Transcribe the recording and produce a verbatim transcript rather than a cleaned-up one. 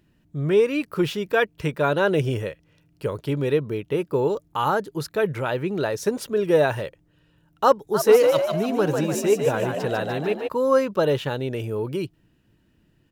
मेरी खुशी का ठिकाना नहीं है क्योंकि मेरे बेटे को आज उसका ड्राइविंग लाइसेंस मिल गया है। अब उसे अपनी मर्जी से गाड़ी चलाने में कोई परेशानी नहीं होगी।